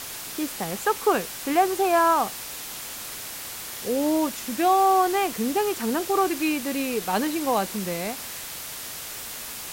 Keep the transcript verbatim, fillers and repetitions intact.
시스타의 So Cool 들려주세요. 오, 주변에 굉장히 장난꾸러기들이 많으신 것 같은데